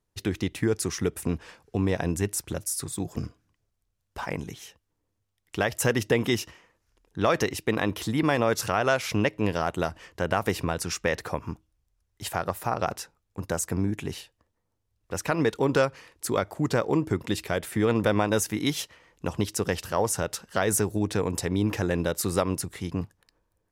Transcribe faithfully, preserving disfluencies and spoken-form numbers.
durch die Tür zu schlüpfen, um mir einen Sitzplatz zu suchen. Peinlich. Gleichzeitig denke ich, Leute, ich bin ein klimaneutraler Schneckenradler, da darf ich mal zu spät kommen. Ich fahre Fahrrad und das gemütlich. Das kann mitunter zu akuter Unpünktlichkeit führen, wenn man es wie ich noch nicht so recht raus hat, Reiseroute und Terminkalender zusammenzukriegen.